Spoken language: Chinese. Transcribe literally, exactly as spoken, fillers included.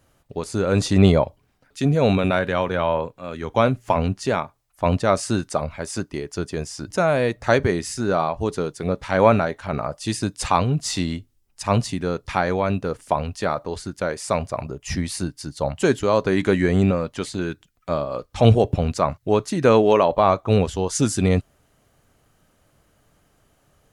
我是恩熙尼哦。今天我们来聊聊呃有关房价，房价是涨还是跌这件事。在台北市啊，或者整个台湾来看啊，其实长期长期的台湾的房价都是在上涨的趋势之中。最主要的一个原因呢，就是呃通货膨胀。我记得我老爸跟我说，四十年